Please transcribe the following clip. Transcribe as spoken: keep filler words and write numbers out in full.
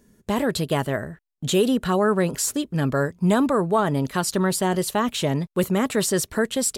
better together. J D Power ranks Sleep Number number one in customer satisfaction with mattresses purchased